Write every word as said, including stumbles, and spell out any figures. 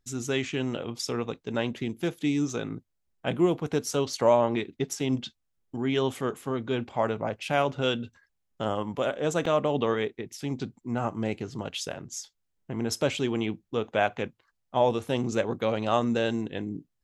of sort of like the nineteen fifties, and I grew up with it so strong. It, it seemed real for, for a good part of my childhood. Um, but as I got older, it, it seemed to not make as much sense. I mean, especially when you look back at all the things that were going on then, and